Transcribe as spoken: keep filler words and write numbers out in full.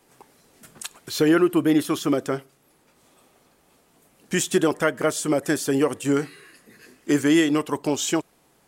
Seigneur, nous te bénissons ce matin. Puisses-tu dans ta grâce ce matin, Seigneur Dieu, éveiller notre conscience